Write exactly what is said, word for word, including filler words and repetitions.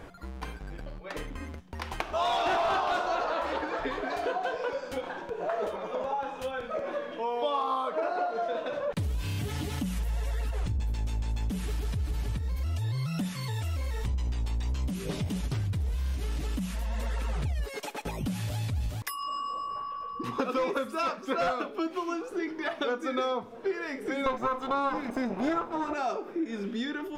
Stop, stop! Put the lipstick down! That's enough! Phoenix! Phoenix, that's enough! Phoenix, he's beautiful enough! He's beautiful